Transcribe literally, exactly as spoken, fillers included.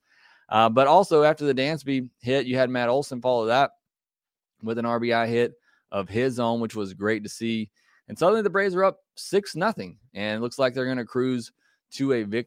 Uh, but also after the Dansby hit, you had Matt Olson follow that with an R B I hit of his own, which was great to see. And suddenly the Braves are up six nothing, and it looks like they're going to cruise to a victory.